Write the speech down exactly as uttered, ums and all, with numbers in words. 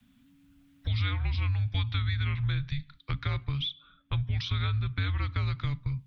Poseu-los en un pot de vidre hermètic, a capes, empolsegant de pebre a cada capa.